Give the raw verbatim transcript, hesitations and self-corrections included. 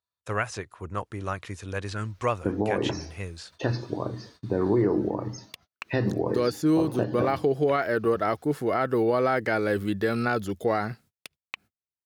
Thoracic would not be likely to let his own brother catch him in his. Chest-wise, the real voice. Head-wise. Dosu dubala hohoa Edward Akufo-Addo wala gala evidem na dzukwa.